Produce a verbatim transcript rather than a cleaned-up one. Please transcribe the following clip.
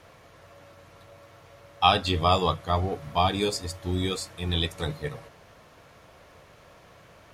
Ha llevado a cabo varios estudios en el extranjero.